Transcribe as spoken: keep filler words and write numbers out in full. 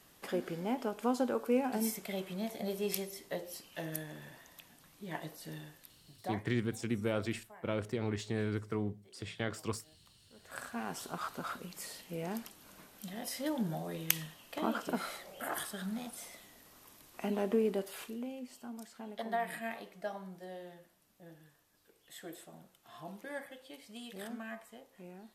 Crepinet, wat was het ook weer? Het is de Crepinet en dit is het... het uh, ja, het... Uh, Některé věci líp vyjádříš právě v té angličtině, ze kterou seš nějak strost. Het gaasachtig iets, ja. Ja, het is heel mooi. Kijk, prachtig. Prachtig net. En daar doe je dat vlees dan waarschijnlijk En om. Daar ga ik dan de uh, soort van hamburgertjes die ik ja. gemaakt heb. Ja.